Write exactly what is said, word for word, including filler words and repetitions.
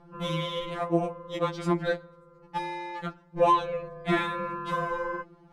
一二五，一二三四。One and two.